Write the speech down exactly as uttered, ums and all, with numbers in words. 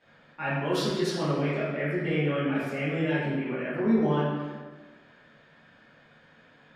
I mostly just want to wake up every day knowing my family and I can be whatever we want,